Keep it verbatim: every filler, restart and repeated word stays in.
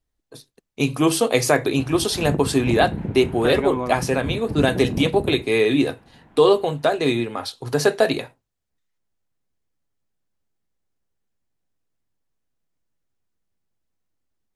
Incluso, exacto, incluso sin la posibilidad de poder Venga, vol- mola. hacer amigos durante el tiempo que le quede de vida. Todo con tal de vivir más. ¿Usted aceptaría?